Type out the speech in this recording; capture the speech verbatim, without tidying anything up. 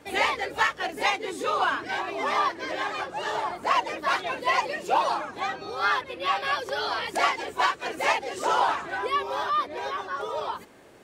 زاد الفقر زاد الجوع يا مواطن يا موجوع زاد الفقر زاد الجوع يا مواطن يا موجوع زاد الفقر زاد الجوع يا مواطن يا موجوع